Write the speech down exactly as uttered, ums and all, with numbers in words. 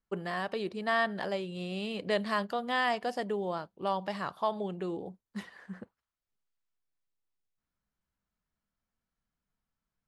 คุณนะไปอยู่ที่นั่นอะไรอย่างนี้เดินทางก็ง่ายก็สะดวกลองไปหาข้อมูลดู